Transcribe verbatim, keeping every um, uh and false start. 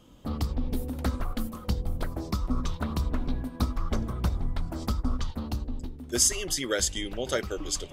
The C M C Rescue multi-purpose device